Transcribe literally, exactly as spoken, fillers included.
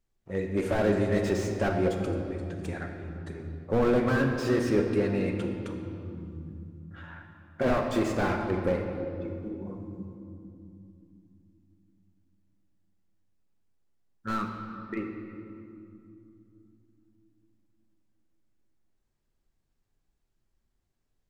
eh, di fare di necessità virtù, chiaramente. Con le mance si ottiene tutto. Però ci sta, ripeto. Ah, sì.